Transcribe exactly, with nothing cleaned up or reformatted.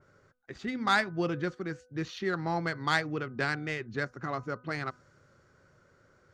She might would have just for this this sheer moment might would have done that just to call herself playing a